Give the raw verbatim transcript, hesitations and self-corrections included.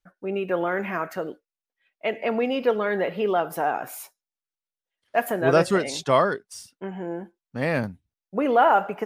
We need to learn how to, and, and we need to learn that he loves us. That's another well, that's thing. Where it starts. Mm-hmm. Man. We love because